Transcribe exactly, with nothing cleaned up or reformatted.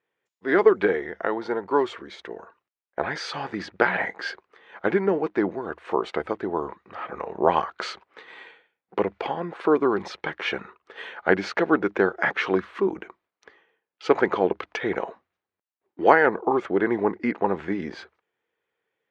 The other day, I was in a grocery store, and I saw these bags. I didn't know what they were at first. I thought they were, I don't know, rocks. But upon further inspection, I discovered that they're actually food. Something called a potato. Why on earth would anyone eat one of these?